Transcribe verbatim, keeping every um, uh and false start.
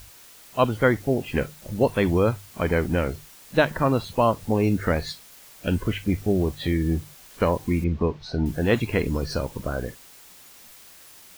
I was very fortunate, and what they were, I don't know. That kind of sparked my interest and pushed me forward to start reading books and, and educating myself about it.